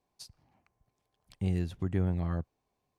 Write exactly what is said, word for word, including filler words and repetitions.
is we're doing our